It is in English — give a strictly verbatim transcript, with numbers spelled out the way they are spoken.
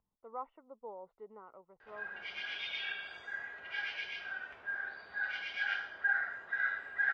The rush of the bulls did not overthrow him.